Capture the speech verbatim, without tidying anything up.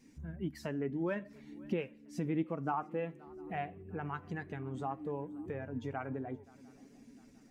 eh, X L due, che se vi ricordate è la macchina che hanno usato per girare The Light